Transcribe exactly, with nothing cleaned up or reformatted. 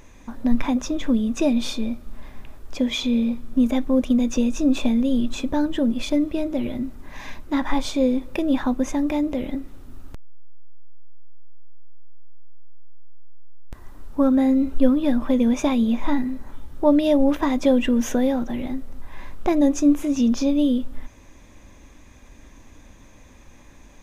能看清楚一件事，就是你在不停地竭尽全力去帮助你身边的人，哪怕是跟你毫不相干的人。我们永远会留下遗憾，我们也无法救助所有的人，但能尽自己之力